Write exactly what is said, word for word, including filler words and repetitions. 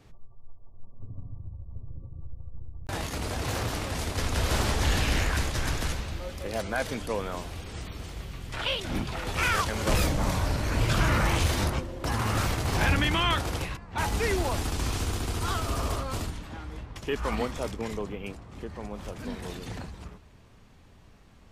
They have map control now. Enemy mark! I see one! Kid from one side going to go get him. Kid from one side going to go get him.